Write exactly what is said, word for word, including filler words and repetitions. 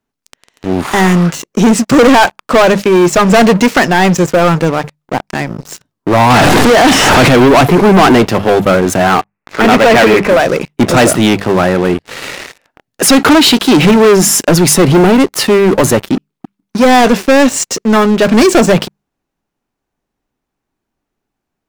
Oof. And he's put out quite a few songs under different names as well, under like rap names. Right. Yeah. Okay, well, I think we might need to haul those out for and another he plays the ukulele. He plays well. the ukulele. So Kotoshiki, he was, as we said, he made it to Ozeki. Yeah, the first non-Japanese Ozeki.